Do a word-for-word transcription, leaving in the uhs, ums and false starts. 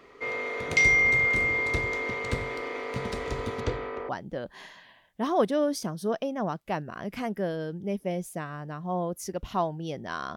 玩的。然后我就想说，哎，那我要干嘛？看个 Netflix 啊，然后吃个泡面啊，